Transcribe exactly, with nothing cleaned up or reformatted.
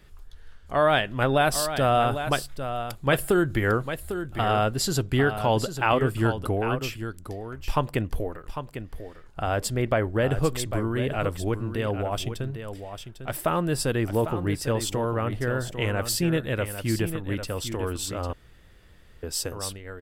All right, my last, right, uh, my, last my, uh, my third beer. My third beer. Uh, this is a beer uh, called a Out beer of Your Gorge. Out of Your Gorge. Pumpkin Porter. Pumpkin Porter. Uh, it's made by Red uh, Hooks Brewery Red out of Woodendale, Washington. Woodendale, Washington. I found this at a I local retail store around here, and I've seen it at a few different retail stores um, since. Around the area.